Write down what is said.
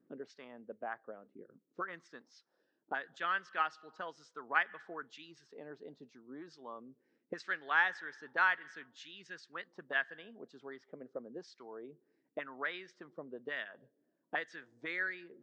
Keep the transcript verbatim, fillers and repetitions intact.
understand the background here. For instance, uh, John's gospel tells us that right before Jesus enters into Jerusalem, his friend Lazarus had died, and so Jesus went to Bethany, which is where he's coming from in this story, and raised him from the dead. It's a very,